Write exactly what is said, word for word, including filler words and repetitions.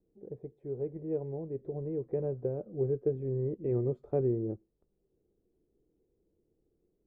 effectue régulièrement des tournées au Canada, aux États-Unis et en Australie.